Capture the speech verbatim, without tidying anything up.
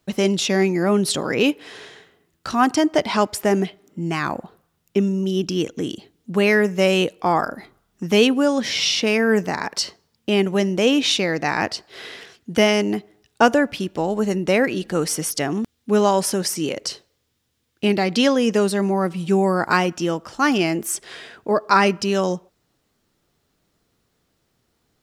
within sharing your own story, content that helps them now, immediately, where they are. They will share that. And when they share that, then other people within their ecosystem will also see it. And ideally, those are more of your ideal clients or ideal